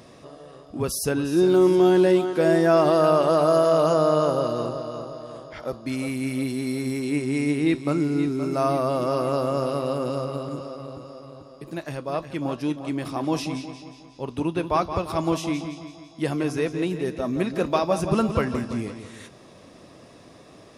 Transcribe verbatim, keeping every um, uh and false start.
वसल्लम अलैका या हबीबल्लाह। इतने अहबाब की मौजूदगी में खामोशी और दुरूद पाक पर खामोशी ये हमें ज़ेब नहीं देता। मिलकर बाबा से बुलंद पढ़ लीजिए।